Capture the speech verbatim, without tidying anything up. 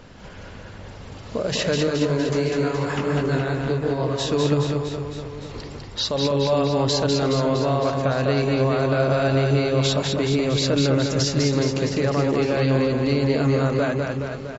وأشهد أن نبينا محمدا عبده ورسوله صلى الله وسلم وبارك عليه وعلى آله وصحبه وسلم تسليما كثيرا إلى يوم الدين. أما بعد،